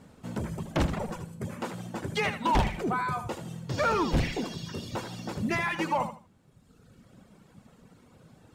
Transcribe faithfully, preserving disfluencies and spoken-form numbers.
Get lost, pal! Dude! Now you gonna